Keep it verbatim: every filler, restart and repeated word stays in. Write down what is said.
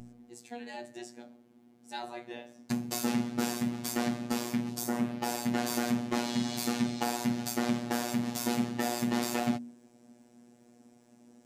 It's Trinidad's disco. Sounds like this.